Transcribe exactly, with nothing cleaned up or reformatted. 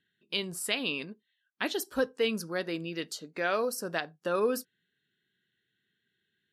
insane. I just put things where they needed to go so that those